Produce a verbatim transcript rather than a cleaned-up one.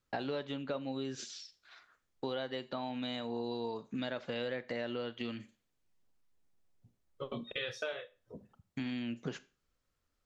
अल्लू अर्जुन का मूवीज पूरा देखता हूँ मैं। वो मेरा फेवरेट है अल्लू अर्जुन। तो कैसा है? हम्म पुष्प